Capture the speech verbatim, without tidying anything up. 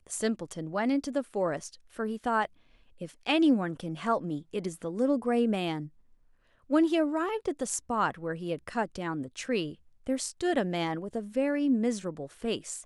The simpleton went into the forest, for he thought, "If anyone can help me, it is the little gray man." When he arrived at the spot where he had cut down the tree, there stood a man with a very miserable face.